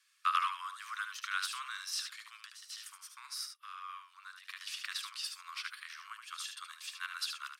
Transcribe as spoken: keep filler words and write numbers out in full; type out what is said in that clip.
Alors au niveau de la musculation, on a un circuit compétitif en France euh, où on a des qualifications qui se font dans chaque région et puis ensuite on a une finale nationale.